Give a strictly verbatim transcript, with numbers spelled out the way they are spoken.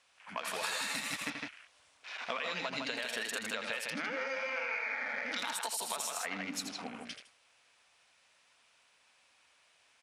mal vor. Aber irgendwann hinterher stelle ich dann wieder fest, lass doch sowas sein in Zukunft.